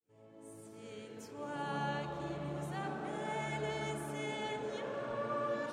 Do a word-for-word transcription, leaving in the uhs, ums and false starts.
C'est toi qui nous appelles.